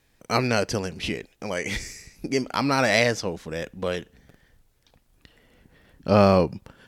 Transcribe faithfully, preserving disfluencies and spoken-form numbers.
I'm not telling him shit. Like, I'm not an asshole for that, but um,